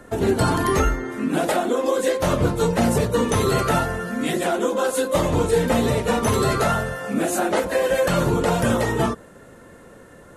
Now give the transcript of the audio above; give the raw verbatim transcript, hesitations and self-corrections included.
न जानू मुझे कब तो कैसे तू मिलेगा, ये जानू बस तो मुझे मिलेगा मिलेगा, मैं संग तेरे रहूं ना रहूं।